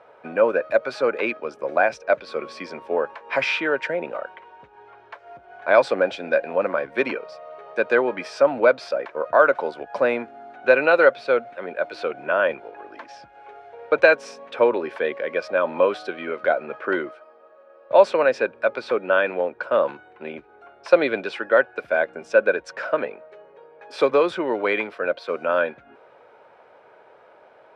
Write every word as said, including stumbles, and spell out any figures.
know that episode eight was the last episode of season four, Hashira Training Arc. I also mentioned that in one of my videos, that there will be some website or articles will claim that another episode, I mean episode nine, will release. But that's totally fake. I guess now most of you have gotten the proof. Also, when I said episode nine won't come, some even disregarded the fact and said that it's coming. So those who were waiting for an episode nine,